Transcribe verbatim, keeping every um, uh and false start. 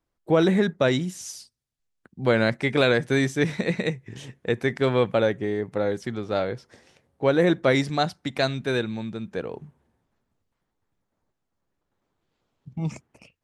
¿Cuál es el país? Bueno, es que claro, este dice, este como para que, para ver si lo sabes. ¿Cuál es el país más picante del mundo entero?